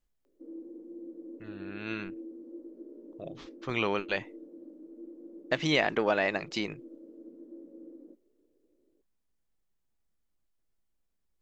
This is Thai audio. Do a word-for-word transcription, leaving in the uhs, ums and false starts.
อืมโหเพิ่งรู้เลยแล้วพี่อ่ะดูอะไรหนังจีน